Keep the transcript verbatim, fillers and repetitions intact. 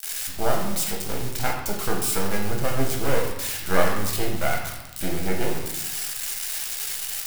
Remonstrantly tapped the curbstone and went on his way. Drivers came back, feeling again.